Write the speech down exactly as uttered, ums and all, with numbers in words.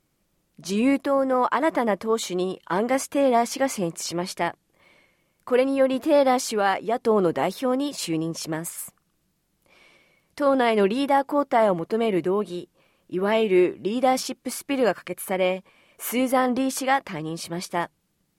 自由党の新たな党首にアンガス・テイラー氏が選出しました。これによりテイラー氏は野党の代表に就任します。党内のリーダー交代を求める動議、いわゆるリーダーシップスピルが可決され、スーザン・リー氏が退任しました。